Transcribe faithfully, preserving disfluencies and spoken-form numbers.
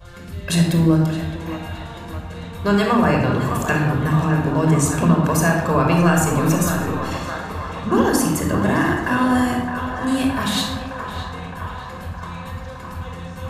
že tu loď. No nemohla jednoducho vtrhnúť na palubu lode s plnou posádkou a vyhlásiť ju za svoju. Bola síce dobrá, ale nie až